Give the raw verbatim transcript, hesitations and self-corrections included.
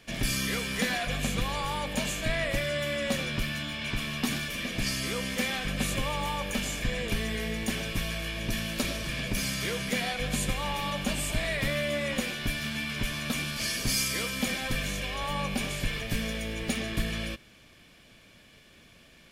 Eu quero só você. Eu quero só você. Eu quero só você. Eu quero só você.